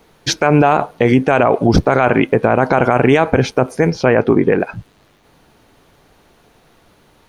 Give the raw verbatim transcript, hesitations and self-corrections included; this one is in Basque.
Bistan da egitarau gustagarri eta erakargarria prestatzen saiatu direla.